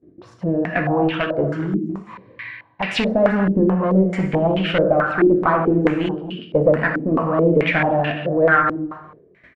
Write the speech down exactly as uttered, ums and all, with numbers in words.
to avoid heart disease. Exercising thirty minutes a day for about three to five days a week is an excellent way to try to wear